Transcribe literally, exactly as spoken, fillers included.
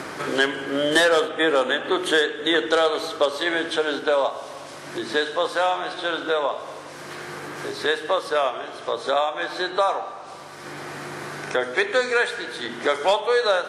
неразбирането, че ние трябва да се спасиме чрез дела. Не се спасяваме чрез дела. Не се спасяваме, спасяваме се даром. Каквито и грешници, каквото и да е